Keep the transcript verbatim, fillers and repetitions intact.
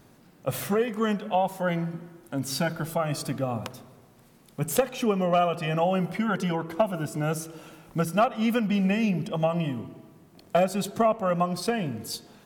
a fragrant offering and sacrifice to God. But sexual immorality and all impurity or covetousness must not even be named among you, as is proper among saints.